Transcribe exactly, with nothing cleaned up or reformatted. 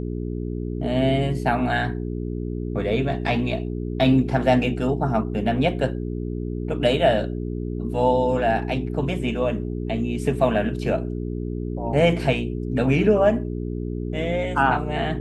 Thế xong à, hồi đấy mà anh anh tham gia nghiên cứu khoa học từ năm nhất cơ. Lúc đấy là vô là anh không biết gì luôn, anh xưng phong làm lớp trưởng. Ồ. Thế thầy đồng ý luôn. Thế À, xong à,